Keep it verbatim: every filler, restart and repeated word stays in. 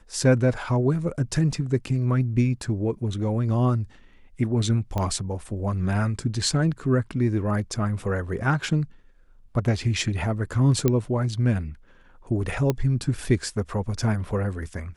said that however attentive the king might be to what was going on, it was impossible for one man to decide correctly the right time for every action, but that he should have a council of wise men who would help him to fix the proper time for everything.